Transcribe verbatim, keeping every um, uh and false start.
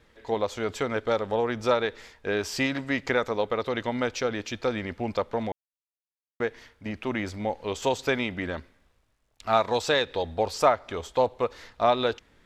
Con l'associazione per valorizzare eh, Silvi, creata da operatori commerciali e cittadini, punta a promuovere di turismo eh, sostenibile. A Roseto, Borsacchio, stop al